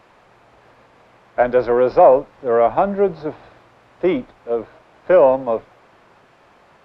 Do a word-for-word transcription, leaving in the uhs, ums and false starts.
And as a result, there are hundreds of feet of film of